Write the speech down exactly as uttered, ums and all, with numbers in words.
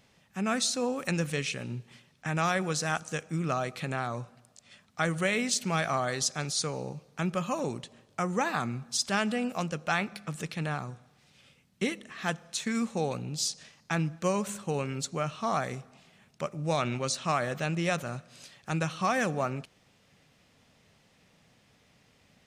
And I saw in the vision, and I was at the Ulai Canal. I raised my eyes and saw, and behold, a ram standing on the bank of the canal. It had two horns, and both horns were high, but one was higher than the other, and the higher one